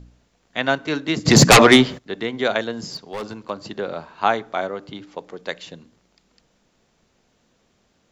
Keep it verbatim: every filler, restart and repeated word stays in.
And until this discovery, the danger islands wasn't considered a high priority for protection.